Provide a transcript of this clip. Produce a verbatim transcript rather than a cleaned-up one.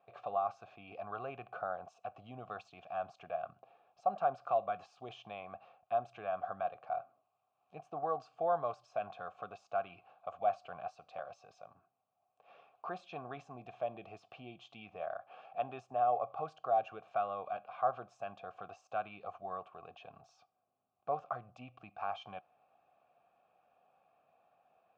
philosophy and related currents at the University of Amsterdam, sometimes called by the Swiss name Amsterdam Hermetica. It's the world's foremost center for the study of Western esotericism. Christian recently defended his P H D there and is now a postgraduate fellow at Harvard Center for the Study of World Religions. Both are deeply passionate